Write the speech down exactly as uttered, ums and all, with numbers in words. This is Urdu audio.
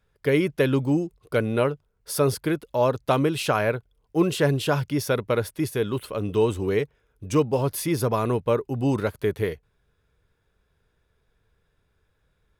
کئی تیلگو، کنڑ، سنسکرت اور تامل شاعر ان شہنشاہ کی سرپرستی سے لطف اندوز ہوئے جو بہت سی زبانوں پر عبور رکھتے تھے۔